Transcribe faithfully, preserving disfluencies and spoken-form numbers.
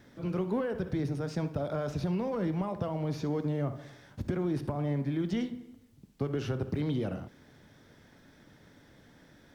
Другое, эта песня совсем, совсем новая, и мало того, мы сегодня ее впервые исполняем для людей, то бишь это премьера.